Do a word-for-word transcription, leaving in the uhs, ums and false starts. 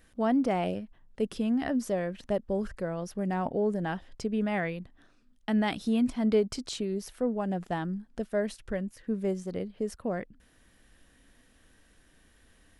One day, the king observed that both girls were now old enough to be married, and that he intended to choose for one of them the first prince who visited his court.